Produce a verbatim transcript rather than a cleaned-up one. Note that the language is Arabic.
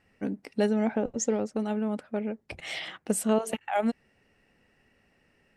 اتخرج لازم اروح الاقصر واسوان قبل ما اتخرج. بس خلاص احنا قربنا.